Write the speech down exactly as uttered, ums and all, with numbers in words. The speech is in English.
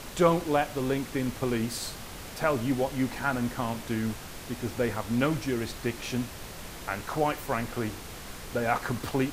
Don't let the LinkedIn police tell you what you can and can't do, because they have no jurisdiction, and quite frankly, they are complete